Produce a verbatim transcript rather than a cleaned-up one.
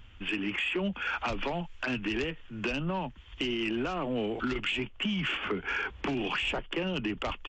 élections avant un délai d'un an. Et là, on, l'objectif pour chacun des partis